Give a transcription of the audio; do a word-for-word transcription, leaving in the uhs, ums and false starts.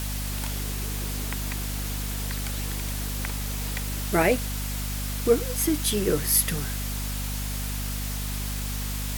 Right? Where is a geostorm?